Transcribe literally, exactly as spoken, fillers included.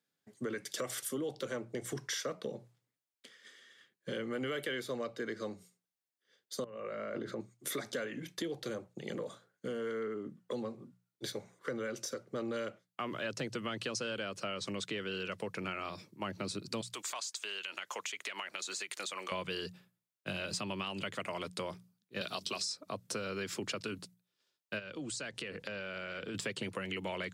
väldigt kraftfull återhämtning fortsatt då. Men nu verkar det ju som att det liksom snarare liksom flackar ut i återhämtningen då. Om man liksom generellt sett. Men, ja, jag tänkte man kan säga det att här som de skrev i rapporten här, marknads, de stod fast vid den här kortsiktiga marknadsutsikten som de gav i eh, samband med andra kvartalet då, eh, Atlas. Att eh, det är fortsatt ut, eh, osäker eh, utveckling på den globala